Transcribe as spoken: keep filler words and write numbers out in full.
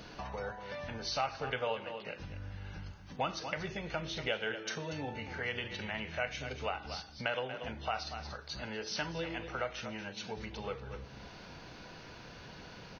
software in the software development kit. Once everything comes together, tooling will be created to manufacture the glass, metal, and plastic parts, and the assembly and production units will be delivered.